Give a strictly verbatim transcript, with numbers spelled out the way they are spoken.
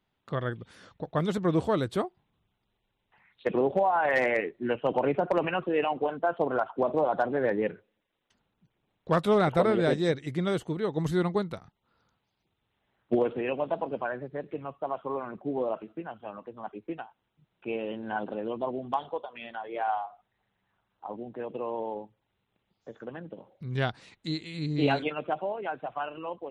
Correcto. ¿Cuándo se produjo el hecho? Se produjo, eh, los socorristas por lo menos se dieron cuenta sobre las cuatro de la tarde de ayer. cuatro de la tarde de ayer. ¿Y quién lo descubrió? ¿Cómo se dieron cuenta? Pues se dieron cuenta porque parece ser que no estaba solo en el cubo de la piscina, o sea, en lo que es en la piscina, que en alrededor de algún banco también había algún que otro excremento. Ya. Y, y... y alguien lo chafó y al chafarlo, pues